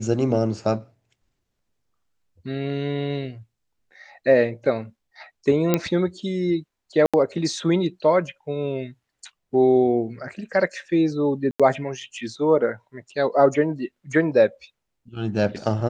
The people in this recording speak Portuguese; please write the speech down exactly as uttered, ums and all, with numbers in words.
desanimando, sabe? Hum, é, então. Tem um filme que, que é o, aquele Sweeney Todd com o, aquele cara que fez o Eduardo de Mãos de Tesoura. Como é que é? Ah, o Johnny, Johnny Depp. Johnny Depp, aham.